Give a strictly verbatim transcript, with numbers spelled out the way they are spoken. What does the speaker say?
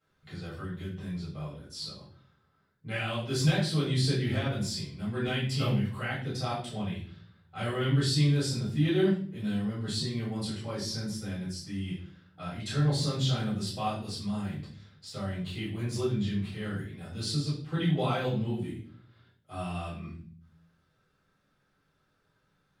because I've heard good things about it. So now this next one you said you haven't seen. Number nineteen, no. We've cracked the top twenty. I remember seeing this in the theater, and I remember seeing it once or twice since then. It's the uh, Eternal Sunshine of the Spotless Mind, starring Kate Winslet and Jim Carrey. Now, this is a pretty wild movie. Um,